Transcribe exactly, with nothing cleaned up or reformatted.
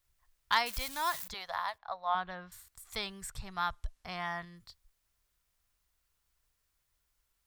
I did not do that. A lot of things came up and